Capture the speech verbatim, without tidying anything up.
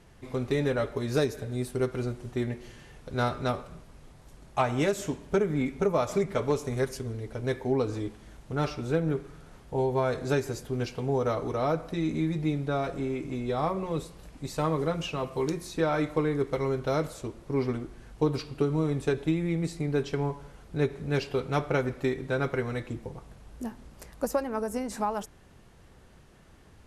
kontejnera koji zaista nisu reprezentativni, na, na, a jesu prvi, prva slika Bosne i Hercegovine kad neko ulazi u našu zemlju, ovaj, zaista se tu nešto mora uraditi i vidim da i, i javnost i sama granična policija i kolege parlamentarci su pružili podršku toj mojoj inicijativi i mislim da ćemo ne, nešto napraviti, da napravimo neki pomak. Da. Gospodine Magazinić, hvala što